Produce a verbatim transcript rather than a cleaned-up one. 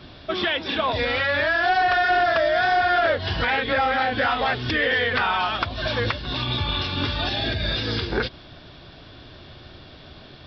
Gente, show! Vendeu, vendeu a vacina!